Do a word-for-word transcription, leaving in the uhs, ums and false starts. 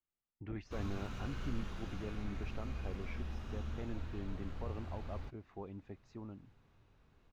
Durch seine antimikrobiellen Bestandteile schützt der Tränenfilm den vorderen Augapfel vor Infektionen.